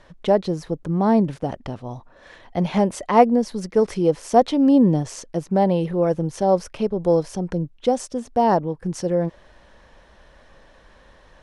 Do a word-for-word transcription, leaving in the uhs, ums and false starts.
judges with the mind of that devil, and hence Agnes was guilty of such a meanness as many who are themselves capable of something just as bad will consider